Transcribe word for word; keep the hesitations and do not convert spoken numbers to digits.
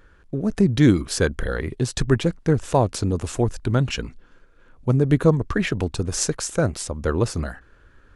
"What they do," said Perry, "is to project their thoughts into the fourth dimension, when they become appreciable to the sixth sense of their listener.